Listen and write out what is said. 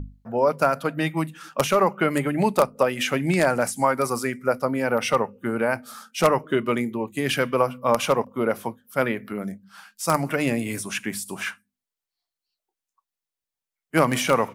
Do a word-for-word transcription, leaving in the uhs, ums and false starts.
Tehát, hogy még úgy a sarokkő még úgy mutatta is, hogy milyen lesz majd az az épület, ami erre a sarokkőre, sarokkőből indul ki, és ebből a, a sarokkőre fog felépülni. Számunkra ilyen Jézus Krisztus. Ő a mi sarok.